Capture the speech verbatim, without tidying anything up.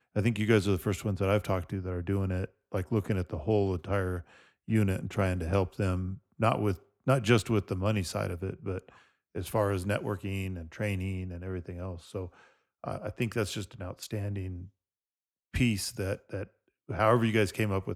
I think you guys are the first ones that I've talked to that are doing it, like looking at the whole entire unit and trying to help them, not with not just with the money side of it, but as far as networking and training and everything else. So uh, I think that's just an outstanding piece that that however you guys came up with